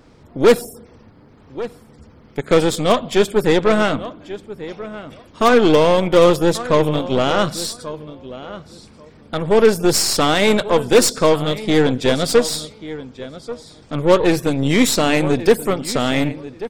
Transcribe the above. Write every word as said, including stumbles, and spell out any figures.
With, with, because it's not just with Abraham. Not just with Abraham. How long does this covenant last? And what is the sign of this covenant here in Genesis? And what is the new sign, the different sign